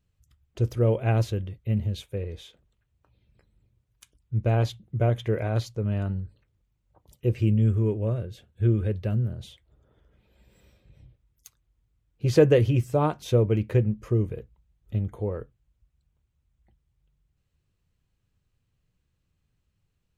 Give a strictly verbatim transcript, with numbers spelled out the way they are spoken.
to throw acid in his face. Bas- Baxter asked the man if he knew who it was, who had done this. He said that he thought so, but he couldn't prove it in court.